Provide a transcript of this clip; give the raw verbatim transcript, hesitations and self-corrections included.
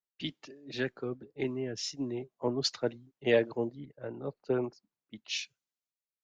Pete Jacob est né à Sydney, en Australie et a grandi à Northern Beach.